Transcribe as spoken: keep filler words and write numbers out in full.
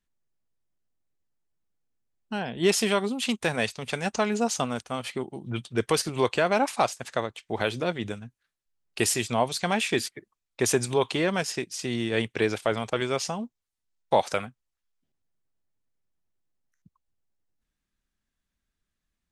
É, e esses jogos não tinha internet, não tinha nem atualização, né? Então acho que o- o- depois que desbloqueava era fácil, né? Ficava tipo o resto da vida, né? Porque esses novos que é mais difícil. Porque você desbloqueia, mas se, se a empresa faz uma atualização, corta, né?